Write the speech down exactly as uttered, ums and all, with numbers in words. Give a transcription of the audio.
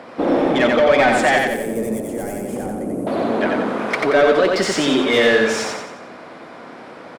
you know, going on Saturday and getting a giant shopping. No. What I would like to see is